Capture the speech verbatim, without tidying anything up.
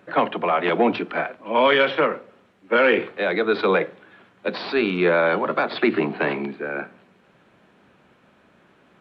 Comfortable out here, won't you, Pat? Oh, yes, sir. Very. Yeah, give this a lick. Let's see, uh, what about sleeping things? Uh,